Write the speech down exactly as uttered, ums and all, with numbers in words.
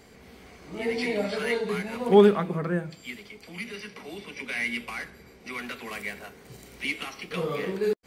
ये देखिए वो आंख फट रहे हैं। ये देखिए पूरी तरह से ठोस हो चुका है ये पार्ट जो अंडा तोड़ा गया था, तो ये प्लास्टिक का हो गया है।